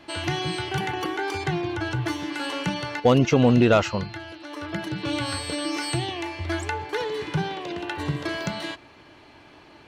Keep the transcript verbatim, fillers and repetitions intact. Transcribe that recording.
পঞ্চমন্ডির আসন।